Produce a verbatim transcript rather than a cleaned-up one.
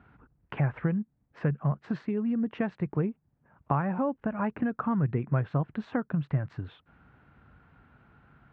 "Catherine," said Aunt Cecilia majestically, "I hope that I can accommodate myself to circumstances."